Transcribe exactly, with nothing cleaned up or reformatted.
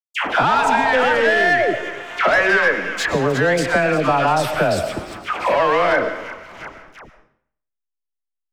Hey! How you doing? So we're very excited about Ozfest. All right.